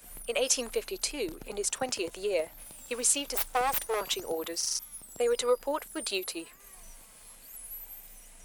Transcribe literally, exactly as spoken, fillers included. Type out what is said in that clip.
In eighteen fifty-two, in his twentieth year, he received his fast marching orders. They were to report for duty.